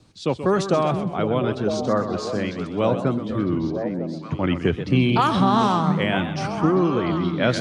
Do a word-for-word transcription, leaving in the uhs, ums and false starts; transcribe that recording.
So first off, I want to just start with saying welcome to twenty fifteen, uh-huh. and truly the